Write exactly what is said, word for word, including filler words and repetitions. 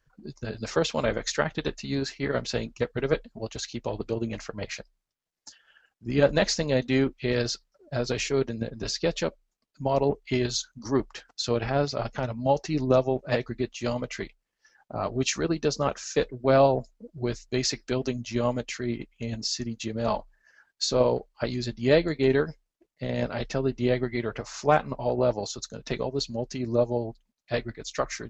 the, the first one I've extracted it to use. Here I'm saying get rid of it. We'll just keep all the building information. The uh, next thing I do is, as I showed in the, the SketchUp model, is grouped. So it has a kind of multi-level aggregate geometry, uh, which really does not fit well with basic building geometry in CityGML. So I use a deaggregator, and I tell the deaggregator to flatten all levels. So it's going to take all this multi-level aggregate structure